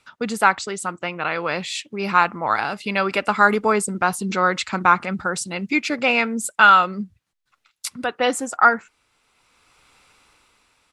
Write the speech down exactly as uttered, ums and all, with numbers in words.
which is actually something that I wish we had more of. You know, we get the Hardy Boys and Bess and George come back in person in future games. Um, but this is our